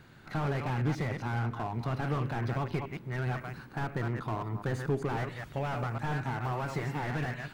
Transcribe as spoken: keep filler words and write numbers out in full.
เข้ารายการพิเศษทางของโทรทัศน์รวมการเฉพาะกิจนะครับถ้าเป็นของ Facebook Live เพราะว่าบางท่านถามมาว่าเสียงหายไปไหน